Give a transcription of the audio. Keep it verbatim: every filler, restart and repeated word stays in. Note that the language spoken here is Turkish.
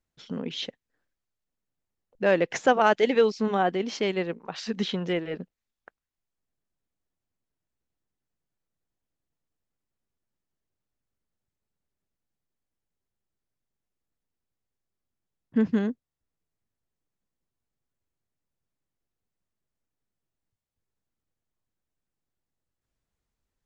o işe. Böyle kısa vadeli ve uzun vadeli şeylerim var, düşüncelerim. Hı hı.